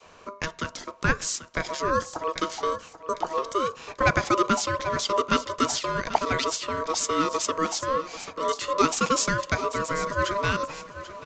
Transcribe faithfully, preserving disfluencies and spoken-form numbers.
Passe par jour pour le café représenté pour la parfois des patients qui ont reçu des palpitations après la gestion de ces, de ces boissons. Une étude assez récente paraît dans un gros journal.